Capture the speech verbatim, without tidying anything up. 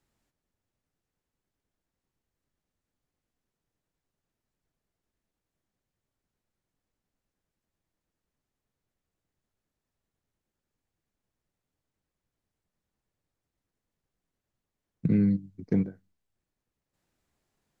Mm, entiendo.